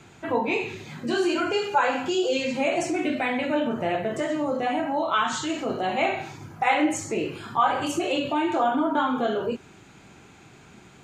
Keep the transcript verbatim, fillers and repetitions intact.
होगी। जो zero to five की एज है इसमें डिपेंडेबल होता है, बच्चा जो होता है वो आश्रित होता है पेरेंट्स पे। और इसमें एक पॉइंट और नोट डाउन कर लोगे,